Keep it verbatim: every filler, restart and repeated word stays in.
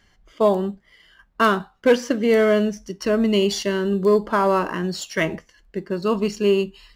phone are perseverance, determination, willpower and strength, because obviously